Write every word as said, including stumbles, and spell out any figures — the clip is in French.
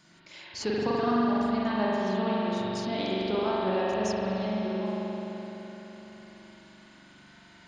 Ce programme entraîna l'adhésion et le soutien électoral de la classe moyenne de Moscou.